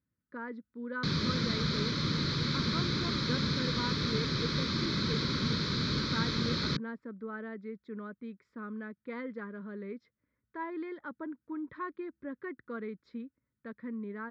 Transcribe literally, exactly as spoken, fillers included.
काज पूरा भऽ जाइत अछि आ हमसभ गप करबाक लेल एकत्रित होइत छी। काजमे अपना सब द्वारा जे चुनौतीक सामना कयल जा रहल अछि ताहि लेल अपन कुण्ठाकेँ प्रकट करैत छी तखन निराश